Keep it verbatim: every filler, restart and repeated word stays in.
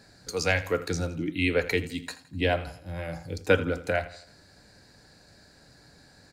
Az elkövetkezendő évek egyik ilyen területe